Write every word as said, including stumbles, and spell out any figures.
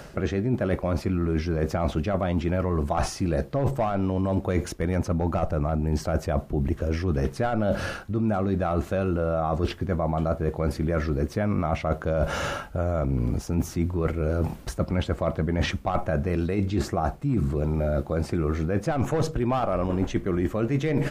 Președintele Consiliului Județean Suceava, inginerul Vasile Tofan, un om cu experiență bogată în administrația publică județeană. Dumnealui, de altfel, a avut și câteva mandate de consilier județean, așa că um, sunt sigur stăpânește foarte bine și partea de legislativ în Consiliul Județean. Fost primar al municipiului Fălticeni,